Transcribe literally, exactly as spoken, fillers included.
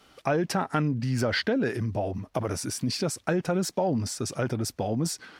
Alter an dieser Stelle im Baum. Aber das ist nicht das Alter des Baumes. Das Alter des Baumes